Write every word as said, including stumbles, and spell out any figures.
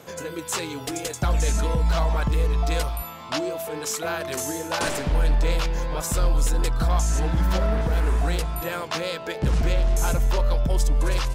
Let me tell you, we ain't thought that gold called my daddy deal. We up in the slide and realized it one day. My son was in the car when we fucked around the rent. Down bad, back to back. How the fuck I'm supposed to wreck?